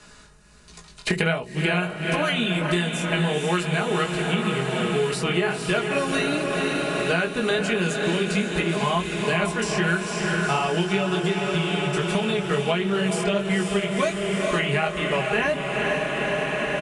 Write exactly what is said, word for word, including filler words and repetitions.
Check it out. We got three dense emerald ores, and now we're up to eighty emerald ores. So yeah, definitely that dimension is going to pay off, that's for sure. Uh, we'll be able to get the draconic or wyvern stuff here pretty quick. Pretty happy about that.